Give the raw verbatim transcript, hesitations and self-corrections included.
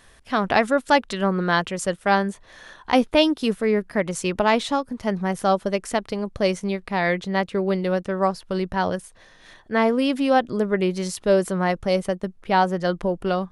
Count, I've reflected on the matter, said Franz. I thank you for your courtesy, but I shall content myself with accepting a place in your carriage and at your window at the Rospoli Palace, and I leave you at liberty to dispose of my place at the Piazza del Popolo.